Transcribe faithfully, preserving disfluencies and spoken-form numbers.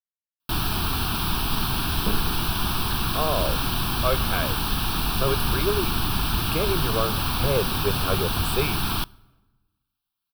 Oh, okay. So it's really, you get in your own head with how you're perceived.